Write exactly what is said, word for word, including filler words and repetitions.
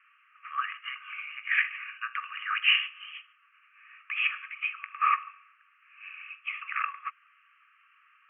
Власти не видишь, а думали учить. Ты сейчас где был? Не смевал.